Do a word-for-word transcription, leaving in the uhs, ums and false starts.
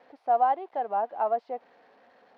सवारी करबाक आवश्यक